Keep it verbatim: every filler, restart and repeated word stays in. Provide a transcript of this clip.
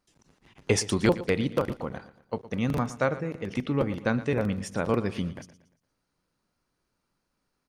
Estudió perito agrícola, obteniendo más tarde el título habilitante de administrador de fincas.